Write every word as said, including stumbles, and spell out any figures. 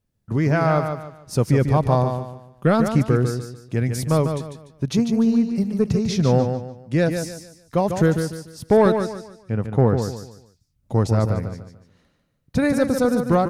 We have Sophia Popov, Groundskeepers, Getting Smoked, the Jingweed Invitational, Gifts, Golf Trips, Sports, and of course, Course Happening. Today's episode is brought